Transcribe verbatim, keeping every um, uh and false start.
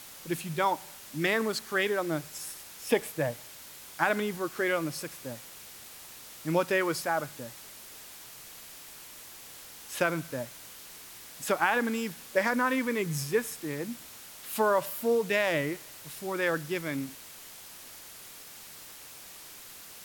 But if you don't, man was created on the sixth day. Adam and Eve were created on the sixth day. And what day was Sabbath day? Seventh day. So Adam and Eve, they had not even existed for a full day before they are given